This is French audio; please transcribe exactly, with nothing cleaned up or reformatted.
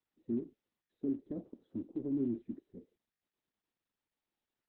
Ces seuls quatre sont couronnés de succès.